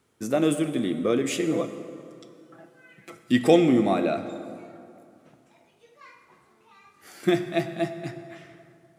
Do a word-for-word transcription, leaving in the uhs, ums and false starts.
Sizden özür dileyim. Böyle bir şey mi var? İkon muyum hala?